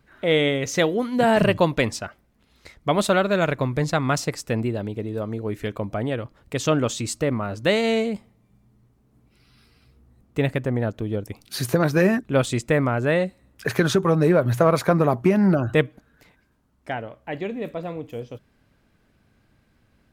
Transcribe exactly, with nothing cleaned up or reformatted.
Eh, segunda recompensa. Vamos a hablar de la recompensa más extendida, mi querido amigo y fiel compañero, que son los sistemas de... Tienes que terminar tú, Jordi. ¿Sistemas de...? Los sistemas de... Es que no sé por dónde ibas, me estaba rascando la pierna. De... Claro, a Jordi le pasa mucho eso.